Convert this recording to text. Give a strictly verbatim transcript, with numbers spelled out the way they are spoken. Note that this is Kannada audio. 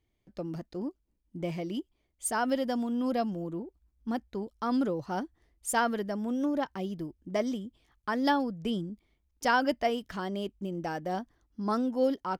ತೊಂಬತ್ತು, ದೆಹಲಿ ಸಾವಿರದ ಮುನ್ನೂರ ಮೂರು ಮತ್ತು ಅಮ್ರೋಹಾ ಸಾವಿರದ ಮುನ್ನೂರ ಐದು ದಲ್ಲಿ ಅಲ್ಲಾವುದ್ದೀನ್, ಚಾಗತೈ ಖಾನೇತ್‌ನಿಂದಾದ ಮಂಗೋಲ್